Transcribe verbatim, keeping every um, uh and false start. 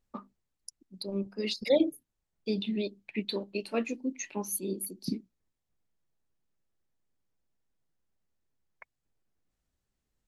Donc, euh, je dirais que c'est lui plutôt. Et toi, du coup, tu penses c'est c'est qui?